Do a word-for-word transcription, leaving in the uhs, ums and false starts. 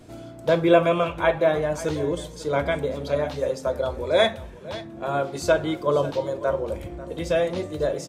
Dan bila memang ada yang serius, silakan D M saya via Instagram boleh, uh, bisa di kolom komentar boleh. Jadi saya ini tidak isi